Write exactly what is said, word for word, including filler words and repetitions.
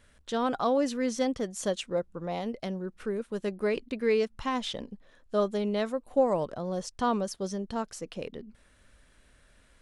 John always resented such reprimand and reproof with a great degree of passion, though they never quarreled unless Thomas was intoxicated.